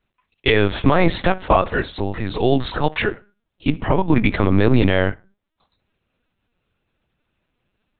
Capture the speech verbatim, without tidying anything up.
If my stepfather sold his old sculpture, he'd probably become a millionaire.